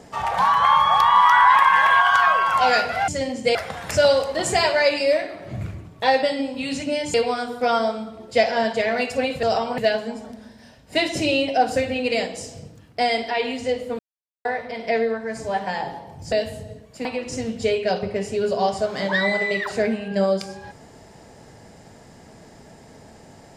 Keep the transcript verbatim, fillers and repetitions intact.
Okay, since day. So this hat right here, I've been using it day one from uh, January twenty-fifth, almost two thousand fifteen of Circuit Thinking Dance, and I used it from and every rehearsal I had. So to give it to Jacob because he was awesome, and I want to make sure he knows